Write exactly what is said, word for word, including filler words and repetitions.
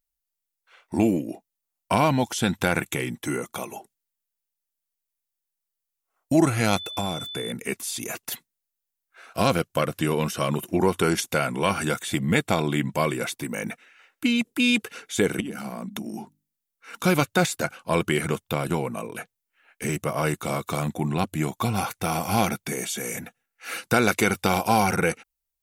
Luu, Aamoksen tärkein työkalu. Urheat aarteen etsijät. Aavepartio on saanut urotöistään lahjaksi metallin paljastimen. Piip, piip, se riehaantuu. Kaiva tästä, Alpi ehdottaa Joonalle. Eipä aikaakaan, kun lapio kalahtaa aarteeseen. Tällä kertaa aarre